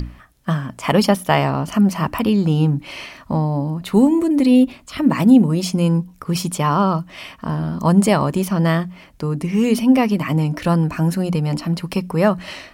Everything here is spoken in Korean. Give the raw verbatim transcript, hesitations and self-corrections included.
아, 잘 오셨어요. 삼사팔일 님. 어, 좋은 분들이 참 많이 모이시는 곳이죠. 어, 언제 어디서나 또 늘 생각이 나는 그런 방송이 되면 참 좋겠고요.